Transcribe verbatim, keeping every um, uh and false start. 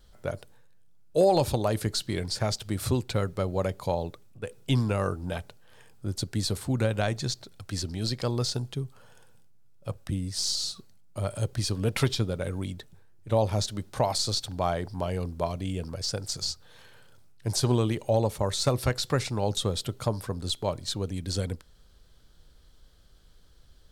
that all of a life experience has to be filtered by what I call the inner net. It's a piece of food I digest, a piece of music I listen to, a piece, uh, a piece of literature that I read. It all has to be processed by my own body and my senses. And similarly, all of our self-expression also has to come from this body. So whether you design a